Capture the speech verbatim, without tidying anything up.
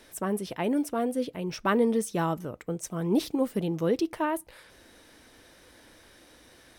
zwanzig einundzwanzig ein spannendes Jahr wird. Und zwar nicht nur für den Volticast,